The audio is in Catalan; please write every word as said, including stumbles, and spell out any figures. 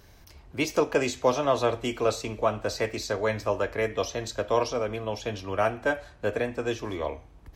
Vist el que disposen els articles cinquanta-set i següents del Decret dos-cents catorze de mil nou-cents noranta de trenta de juliol.